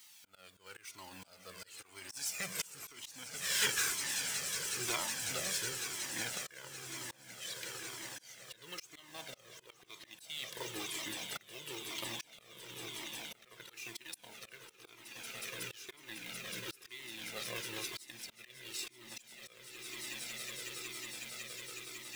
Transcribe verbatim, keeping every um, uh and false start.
Говоришь, ну, надо нахер вырезать, это точно. Да, да. Я думаю, что нам надо куда-то идти и пробовать буду, потому что, во-первых, это очень интересно, во-вторых, это дешевле и быстрее, и, возможно, у нас поселится время и силы.